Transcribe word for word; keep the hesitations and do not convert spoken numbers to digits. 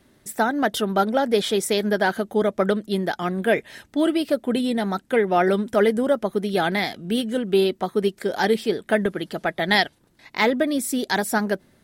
பாகிஸ்தான் மற்றும் பங்களாதேஷை சேர்ந்ததாக கூறப்படும் இந்த ஆண்கள் பூர்வீக குடியின மக்கள் வாழும் தொலைதூர பகுதியான பீகிள் பே பகுதிக்கு அருகில் கண்டுபிடிக்கப்பட்டனர். அல்பனீசி அரசாங்க